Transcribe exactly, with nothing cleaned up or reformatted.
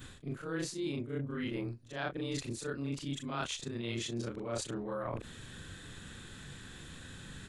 In courtesy and good breeding, the Japanese can certainly teach much to the nations of the Western world.